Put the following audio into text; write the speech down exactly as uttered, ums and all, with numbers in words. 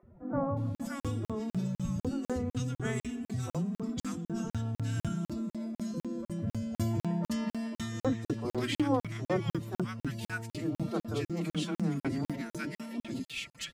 Ładnie, ładnie, ładnie, ładnie, ładnie, ładnie, ładnie, ładnie, ładnie,